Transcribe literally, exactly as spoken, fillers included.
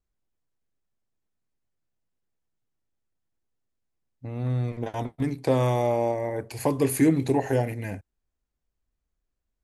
مم، يعني انت تفضل في يوم تروح يعني هناك؟